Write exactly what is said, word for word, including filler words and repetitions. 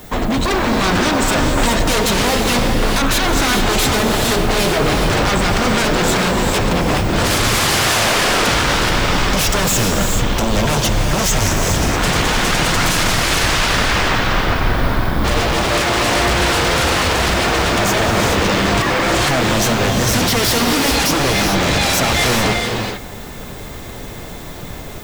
Bütün bunlar hamısı həftəci hər gün akşam saat beşdən yeddiyə qədər Azadlıq Radyosu'nun ekranda. İşten sonra dinlemek nasıl? Her bazı ve çarşamba ve cuma saat on